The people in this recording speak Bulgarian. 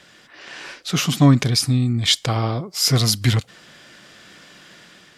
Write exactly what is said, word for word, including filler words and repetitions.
Всъщност много интересни неща се разбират.